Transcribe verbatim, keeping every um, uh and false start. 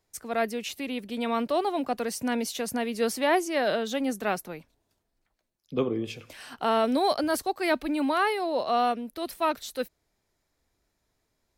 Радио четыре Евгением Антоновым, который с нами сейчас на видеосвязи. Женя, здравствуй. Добрый вечер. А, ну, насколько я понимаю, а, тот факт, что